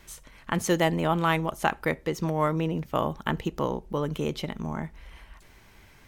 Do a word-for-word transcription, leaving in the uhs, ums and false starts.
And so then the online WhatsApp group is more meaningful and people will engage in it more.